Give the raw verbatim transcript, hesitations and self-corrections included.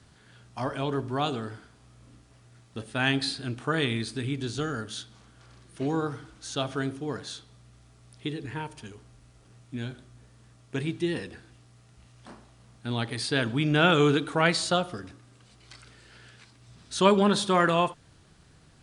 our elder brother the thanks and praise that he deserves for suffering for us. He didn't have to, you know, but he did. And like I said, we know that Christ suffered. So I want to start off